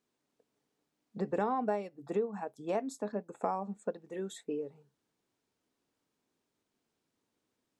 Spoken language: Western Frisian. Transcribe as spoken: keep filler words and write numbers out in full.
De brân by it bedriuw hat ernstige gefolgen foar de bedriuwsfiering.